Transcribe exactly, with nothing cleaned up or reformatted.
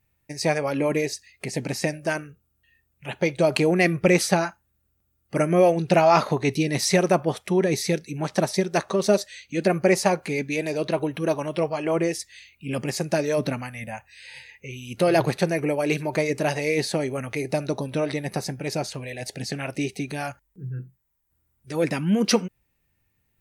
de valores que se presentan respecto a que una empresa promueva un trabajo que tiene cierta postura y, cier- y muestra ciertas cosas, y otra empresa que viene de otra cultura con otros valores y lo presenta de otra manera. Y toda la cuestión del globalismo que hay detrás de eso, y bueno, qué tanto control tienen estas empresas sobre la expresión artística. Uh-huh. De vuelta, mucho,